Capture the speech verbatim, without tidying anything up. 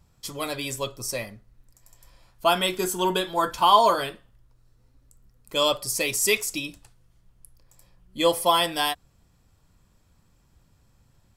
Should one of these look the same? If I make this a little bit more tolerant, go up to say sixty, you'll find that